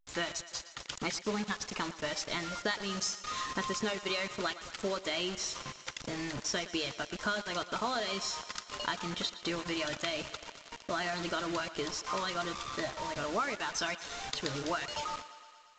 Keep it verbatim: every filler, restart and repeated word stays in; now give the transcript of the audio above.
first. My schooling has to come first, and if that means that there's no video for like four days, then so be it. But because I got the holidays, I can just do a video a day. All I only gotta work is, all I gotta, uh, all I gotta worry about, sorry, is really work.